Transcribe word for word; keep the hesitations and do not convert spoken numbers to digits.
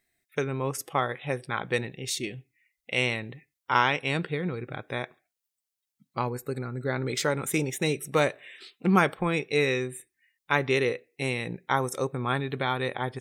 for the most part, has not been an issue. And I am paranoid about that. Always looking on the ground to make sure I don't see any snakes. But my point is, I did it and I was open-minded about it. I just